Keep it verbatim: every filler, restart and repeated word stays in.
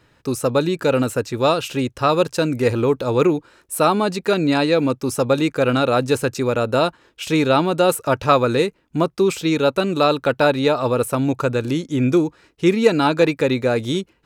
ಮತ್ತು ಸಬಲೀಕರಣ ಸಚಿವ ಶ್ರೀ ಥಾವರ್ ಚಂದ್ ಗೆಹ್ಲೋಟ್ ಅವರು ಸಾಮಾಜಿಕ ನ್ಯಾಯ ಮತ್ತು ಸಬಲೀಕರಣ ರಾಜ್ಯ ಸಚಿವರಾದ ಶ್ರೀ ರಾಮದಾಸ್ ಅಠಾವಲೆ ಮತ್ತು ಶ್ರೀ ರತನ್ ಲಾಲ್ ಕಟಾರಿಯಾ ಅವರ ಸಮ್ಮುಖದಲ್ಲಿ ಇಂದು ಹಿರಿಯ ನಾಗರಿಕರಿಗಾಗಿ